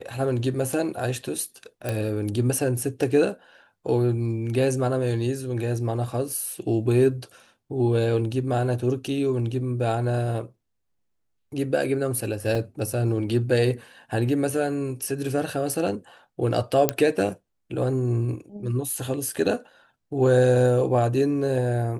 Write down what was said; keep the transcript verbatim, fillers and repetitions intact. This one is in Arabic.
احنا بنجيب مثلا عيش توست، آه بنجيب مثلا ستة كده، ونجهز معانا مايونيز، ونجهز معانا خس وبيض، و- ونجيب معانا تركي، ونجيب معانا، نجيب بقى جبنة مثلثات مثلا، ونجيب بقى ايه، هنجيب مثلا صدر فرخة مثلا، ونقطعه بكاتا، اللي هو من من النص خالص كده، و- وبعدين